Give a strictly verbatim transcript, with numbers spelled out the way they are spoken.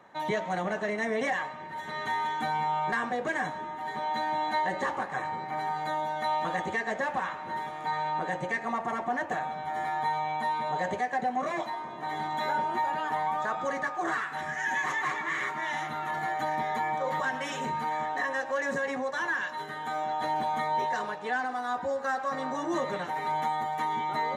Dia kemana-mana kali ini dia nampai benar dan capakah maka tika ka capa maka tika kama para penata maka tika ka jamuru sapuri takura tuh pandi nangga koli usah dibutana tika makilana mangapu ka to nimburu kena